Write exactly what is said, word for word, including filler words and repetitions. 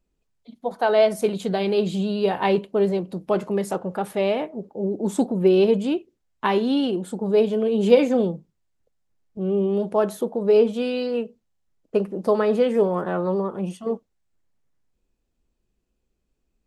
Ele fortalece, ele te dá energia. Aí, tu, por exemplo, tu pode começar com café, o, o- o suco verde. Aí, o suco verde no- em jejum. Não não pode suco verde, tem que tomar em jejum. Ela não- a gente não